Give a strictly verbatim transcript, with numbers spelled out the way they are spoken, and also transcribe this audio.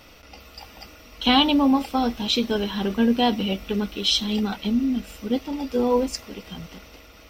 ކައިނިމުމަށްފަހު ތަށިދޮވެ ހަރުގަނޑުގައި ބެހެއްޓުމަކީ ޝައިމާ އެންމެ ފުރަތަމަ ދުވަހުވެސް ކުރި ކަންތައް